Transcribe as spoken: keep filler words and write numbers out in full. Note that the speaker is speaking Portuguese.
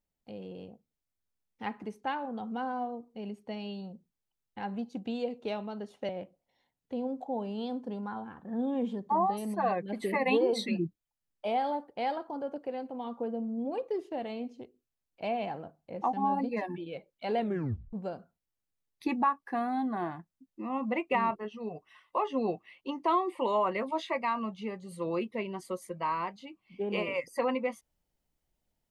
é, a Cristal normal, eles têm a Vitibia, que é uma das fé. Tem um coentro e uma laranja também no- Nossa, na que cerveja. diferente. Ela, ela, quando eu tô querendo tomar uma coisa muito diferente, é ela. Ela chama Olha, Vitibia. Ela é uva. que bacana. Hum, E Obrigada, Ju. Ô, Ju, então, Flor, olha, eu vou chegar no dia dezoito aí na sua cidade. É, beleza. seu aniversário